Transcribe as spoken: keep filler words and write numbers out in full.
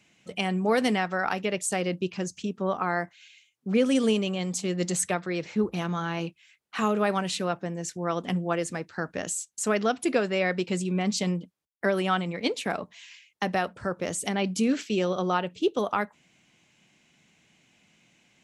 And more than ever, I get excited because people are really leaning into the discovery of who am I? How do I want to show up in this world? And what is my purpose? So I'd love to go there because you mentioned early on in your intro about purpose. And I do feel a lot of people are